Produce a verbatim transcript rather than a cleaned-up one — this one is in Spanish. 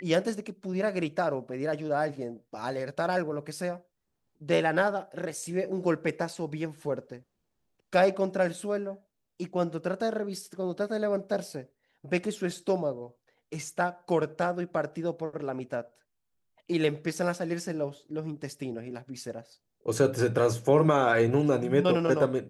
Y antes de que pudiera gritar o pedir ayuda a alguien, alertar algo, lo que sea, de la nada recibe un golpetazo bien fuerte. Cae contra el suelo y cuando trata de revisar, cuando trata de levantarse, ve que su estómago está cortado y partido por la mitad. Y le empiezan a salirse los, los intestinos y las vísceras. O sea, se transforma en un anime No, no, no, no. completamente.